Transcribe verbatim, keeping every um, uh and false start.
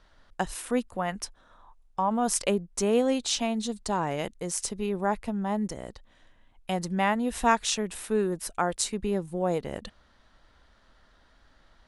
A frequent, almost a daily change of diet is to be recommended, and manufactured foods are to be avoided.